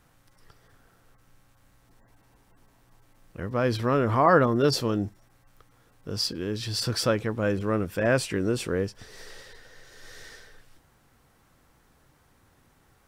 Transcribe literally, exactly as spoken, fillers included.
Everybody's running hard on this one. This it just looks like everybody's running faster in this race.